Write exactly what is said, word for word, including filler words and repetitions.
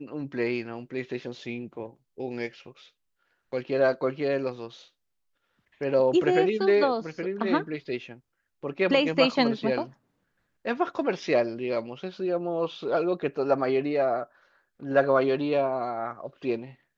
Un Play, ¿no? Un PlayStation cinco o un Xbox. Cualquiera, cualquiera de los dos. Pero Y de esos preferible, dos, preferible el ajá, PlayStation. ¿Por qué? Porque es más PlayStation es mejor. comercial. Es más comercial, digamos. Es, digamos, algo que to- la mayoría, la mayoría obtiene.